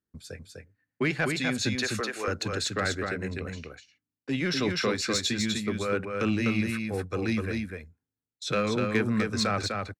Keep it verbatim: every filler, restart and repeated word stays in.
something. We have we to have use to a use different, different word to describe, to describe it in English. English. The usual, the usual choice is to use, to use the word believe or believing. Or believing. So, so given that this article